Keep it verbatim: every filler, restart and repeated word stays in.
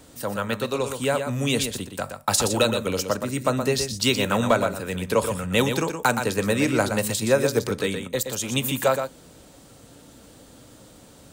una metodología muy estricta, asegurando que los participantes lleguen a un balance de nitrógeno neutro antes de medir las necesidades de proteína. Esto significa